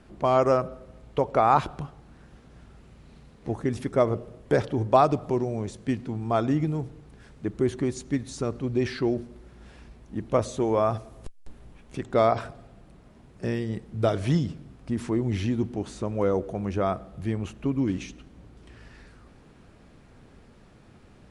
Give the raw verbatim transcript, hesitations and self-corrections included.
para tocar harpa, porque ele ficava perturbado por um espírito maligno, depois que o Espírito Santo o deixou e passou a ficar em Davi, que foi ungido por Samuel, como já vimos tudo isto.